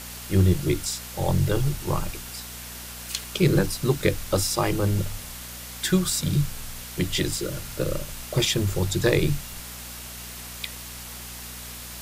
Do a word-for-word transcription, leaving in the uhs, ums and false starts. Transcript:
unit width on the right. Okay, let's look at assignment two C, which is uh, the question for today.